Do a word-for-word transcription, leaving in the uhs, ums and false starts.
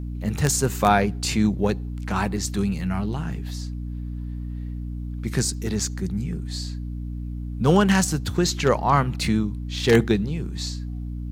and testify to what God is doing in our lives. Because it is good news. No one has to twist your arm to share good news.